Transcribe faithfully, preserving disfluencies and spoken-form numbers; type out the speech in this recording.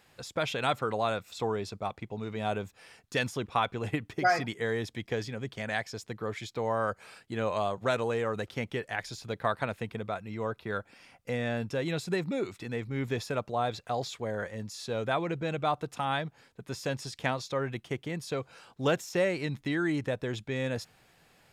especially, and I've heard a lot of stories about people moving out of densely populated big right. city areas because, you know, they can't access the grocery store, or, you know, uh, readily, or they can't get access to the car, kind of thinking about New York here. And, uh, you know, so they've moved and they've moved, they've set up lives elsewhere. And so that would have been about the time that the census count started to kick in. So let's say in theory that there's been a